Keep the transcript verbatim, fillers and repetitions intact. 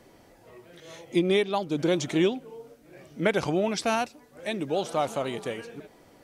In Nederland de Drentse kriel met de gewone staart en de bolstaartvariëteit.